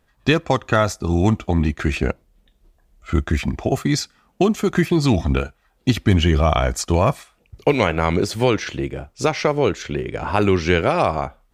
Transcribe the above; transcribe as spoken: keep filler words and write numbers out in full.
Der Podcast rund um die Küche. Für Küchenprofis und für Küchensuchende. Ich bin Gerard Alsdorf. Und mein Name ist Wollschläger, Sascha Wollschläger. Hallo Gerard.